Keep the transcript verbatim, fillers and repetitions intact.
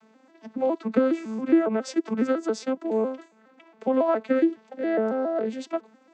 Bon, en tout cas, je voulais remercier tous les Alsaciens pour, pour leur accueil. Et, euh, et j'espère que